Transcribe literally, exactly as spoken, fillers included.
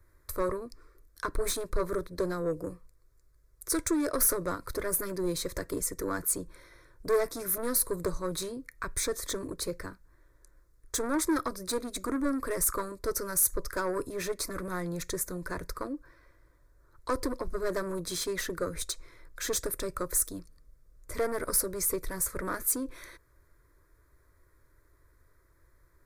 tworu, a później powrót do nałogu. Co czuje osoba, która znajduje się w takiej sytuacji? Do jakich wniosków dochodzi, a przed czym ucieka? Czy można oddzielić grubą kreską to, co nas spotkało i żyć normalnie z czystą kartką? O tym opowiada mój dzisiejszy gość, Krzysztof Czajkowski, trener osobistej transformacji,